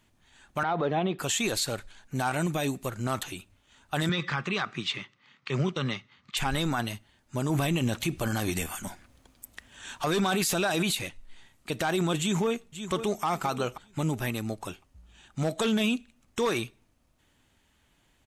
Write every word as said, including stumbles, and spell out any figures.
પણ આ બધાની કશી અસર નારણભાઈ ઉપર ન થઈ અને મેં ખાતરી આપી છે કે હું તને છાને માને મનુભાઈને નથી પરણાવી દેવાનો. હવે મારી સલાહ એવી છે કે તારી મરજી હોય તો તું આ કાગળ મનુભાઈને મોકલ, મોકલ નહીં તોય